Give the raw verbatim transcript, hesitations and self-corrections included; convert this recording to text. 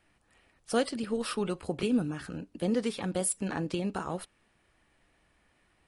Sollte die Hochschule Probleme machen, wende dich am besten an den Beauftragten